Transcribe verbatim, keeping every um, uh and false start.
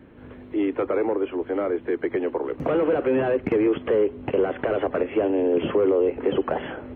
y trataremos de solucionar este pequeño problema. ¿Cuándo fue la primera vez que vio usted que las caras aparecían en el suelo de, de su casa?